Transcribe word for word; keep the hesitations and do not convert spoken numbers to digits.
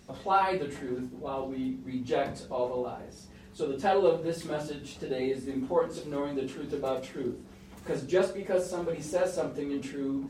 apply the truth while we reject all the lies. So the title of this message today is The Importance of Knowing the Truth About Truth. Because just because somebody says something in true